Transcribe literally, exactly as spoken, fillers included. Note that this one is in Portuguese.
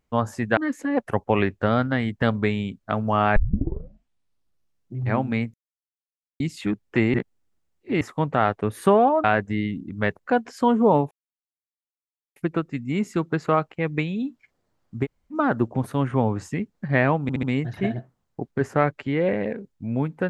uma cidade nessa metropolitana e também é uma área Uhum. realmente difícil ter esse contato. Só a de Médica de São João, como eu te disse, o pessoal aqui é bem, bem animado com São João, sim? Realmente, o pessoal aqui é muito